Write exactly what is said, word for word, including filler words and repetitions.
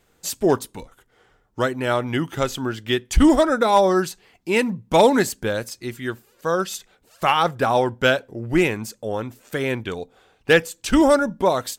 Sportsbook. Right now, new customers get two hundred dollars in bonus bets if your first five dollar bet wins on FanDuel. That's two hundred bucks